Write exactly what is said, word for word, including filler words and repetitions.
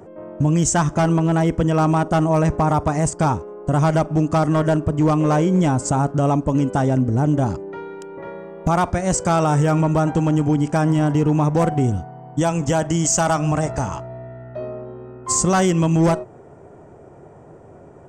mengisahkan mengenai penyelamatan oleh para P S K terhadap Bung Karno dan pejuang lainnya saat dalam pengintaian Belanda. Para P S K lah yang membantu menyembunyikannya di rumah bordil yang jadi sarang mereka. Selain membuat